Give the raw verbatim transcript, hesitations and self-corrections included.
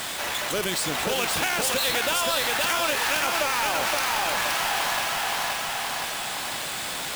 Livingston pulling pass to Iguodala. Iguodala and a foul.